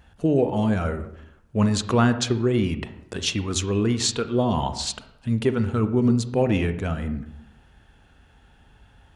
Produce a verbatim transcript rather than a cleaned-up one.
Poor Io, one is glad to read that she was released at last and given her woman's body again.